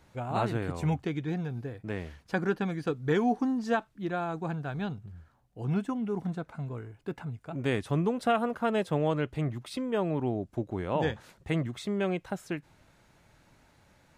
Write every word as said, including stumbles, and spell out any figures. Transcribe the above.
맞아요. 이렇게 지목되기도 했는데 네. 자 그렇다면 여기서 매우 혼잡이라고 한다면 음. 어느 정도로 혼잡한 걸 뜻합니까? 네, 전동차 한 칸의 정원을 백육십 명으로 보고요. 네. 백육십 명이 탔을